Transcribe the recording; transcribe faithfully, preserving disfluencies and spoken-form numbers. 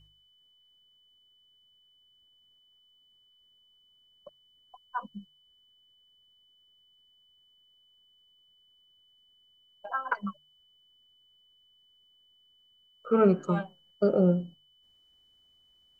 그러니까. 어, 어.